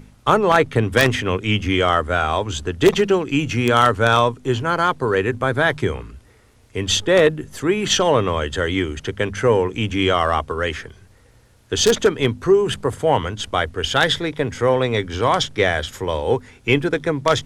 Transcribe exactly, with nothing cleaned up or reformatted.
Unlike conventional E G R valves, the digital E G R valve is not operated by vacuum. Instead, three solenoids are used to control E G R operation. The system improves performance by precisely controlling exhaust gas flow into the combustion